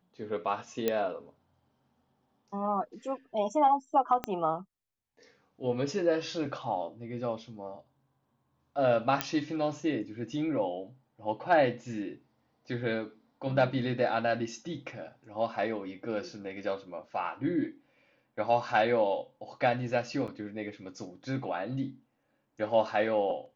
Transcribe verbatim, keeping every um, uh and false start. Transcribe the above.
就是八七业了嘛。哦，就哎，现在需要考几门？我们现在是考那个叫什么，呃，marché financier 就是金融，然后会计就是 comptabilité analytique，然后还有一个是那个叫什么法律，然后还有 organisation 就是那个什么组织管理，然后还有